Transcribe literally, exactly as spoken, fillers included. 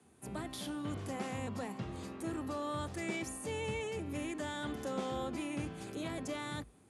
Бачу тебе, турботи всі віддам тобі, я дякую.